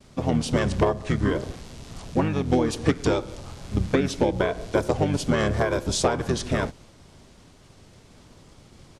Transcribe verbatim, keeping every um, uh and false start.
the homeless man's barbecue grill. One of the boys picked up the baseball bat that the homeless man had at the side of his camp.